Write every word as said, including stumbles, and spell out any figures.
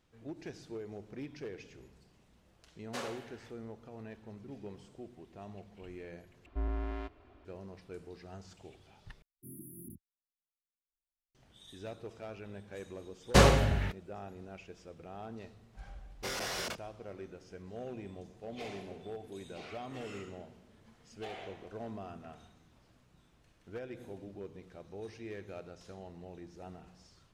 Učestvujemo u pričešću i onda učestvujemo kao nekom drugom skupu tamo koji je ono što je božansko. I zato kažem, neka je blagosloveni dan i naše sabranje, da se sabrali da se molimo, pomolimo Bogu i da zamolimo svetog Romana, velikog ugodnika Božijega, da se on moli za nas.